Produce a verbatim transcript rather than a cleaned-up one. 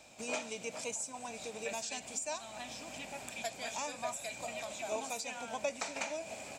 Oui, les dépressions, les, les machins, tout ça. Un jour, je l'ai pas pris. Ah, parce qu'elle comprend pas. Je comprends pas du tout l'hébreu.